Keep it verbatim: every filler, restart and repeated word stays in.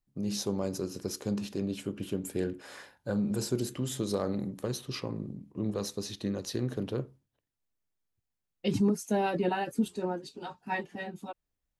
nicht so meins. Also das könnte ich dir nicht wirklich empfehlen. Ähm, was würdest du so sagen? Weißt du schon irgendwas, was ich denen erzählen könnte? Ich muss da dir leider zustimmen. Also ich bin auch kein Fan von